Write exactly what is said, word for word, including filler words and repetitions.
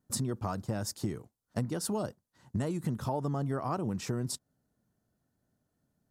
It's in your podcast queue. And guess what? Now you can call them on your auto insurance